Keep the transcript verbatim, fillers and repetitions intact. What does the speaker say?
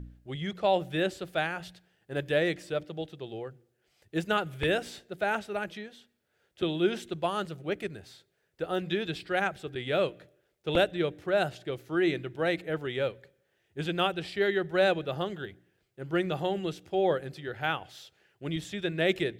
Will you call this a fast and a day acceptable to the Lord? Is not this the fast that I choose? To loose the bonds of wickedness, to undo the straps of the yoke, to let the oppressed go free, and to break every yoke. Is it not to share your bread with the hungry, and bring the homeless poor into your house? When you see the naked,